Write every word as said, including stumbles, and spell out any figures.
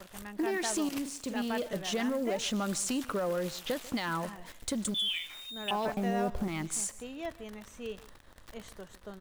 There seems to be a general wish among seed growers just now to dwell all annual plants.